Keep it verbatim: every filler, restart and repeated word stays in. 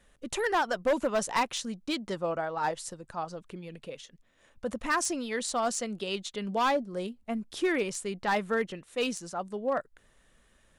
It turned out that both of us actually did devote our lives to the cause of communication, but the passing years saw us engaged in widely and curiously divergent phases of the work.